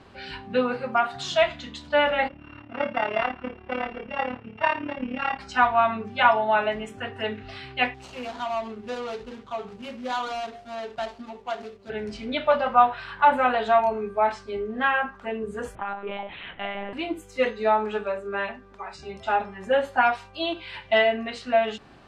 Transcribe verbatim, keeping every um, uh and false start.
Były chyba w trzech czy czterech rodzajach. Białe i czarne. Ja chciałam białą, ale niestety jak przyjechałam, były tylko dwie białe w takim układzie, który mi się nie podobał, a zależało mi właśnie na tym zestawie, więc stwierdziłam, że wezmę właśnie czarny zestaw i myślę, że